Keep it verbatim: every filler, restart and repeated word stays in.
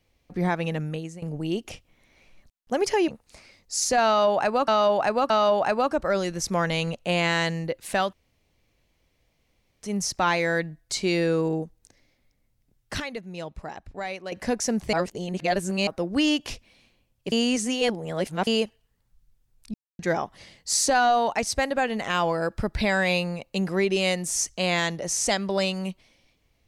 Hope you're having an amazing week. Let me tell you. So I woke. Oh, I woke. Oh, I woke up early this morning and felt inspired to kind of meal prep, right? Like cook some things to get us out the week. It's easy and like fluffy. Drill. So I spend about an hour preparing ingredients and assembling